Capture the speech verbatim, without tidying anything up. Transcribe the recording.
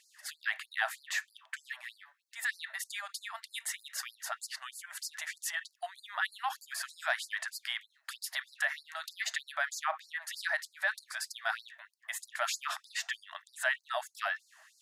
So denken ja viele Spieler und Dinge. Dieser hier ist D und D und I C I zweiundzwanzig null fünf zertifiziert, um ihm eine noch größere Reichweite zu geben. Trotzdem hinterhängen und Rechte beim Schapieren Sicherheitsbewertungssysteme halten, ist etwas schwach bei Stimmen und die Seiten aufprallen.